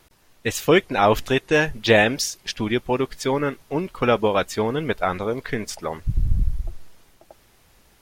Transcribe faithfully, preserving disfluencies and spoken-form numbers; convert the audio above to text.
Es folgten Auftritte, Jams, Studioproduktionen und Kollaborationen mit anderen Künstlern.